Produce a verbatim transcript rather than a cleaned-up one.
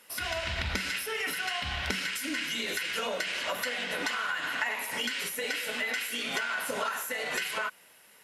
So, sing it so. Two years ago, a friend of mine asked me to sing some M C rhyme, so I said this rhyme.